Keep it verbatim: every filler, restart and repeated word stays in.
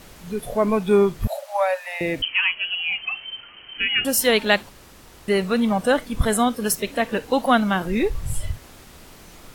deux trois mots de pourquoi les... Je suis avec la des bonimenteurs qui présentent le spectacle Au coin de ma rue.